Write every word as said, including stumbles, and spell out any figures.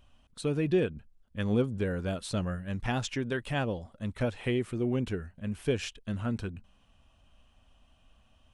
So they did, and lived there that summer, and pastured their cattle, and cut hay for the winter, and fished and hunted.